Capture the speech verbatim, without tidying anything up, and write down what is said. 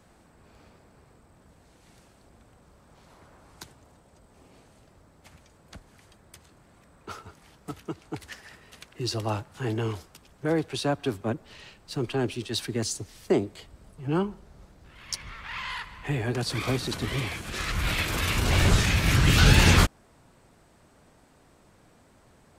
He's a lot, I know. Very perceptive, but sometimes he just forgets to think, you know? Hey, I got some places to be.